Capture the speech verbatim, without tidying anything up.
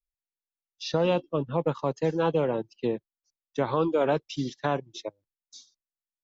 شاید آنها به خاطر ندارند که جهان دارد پیرتر میشود.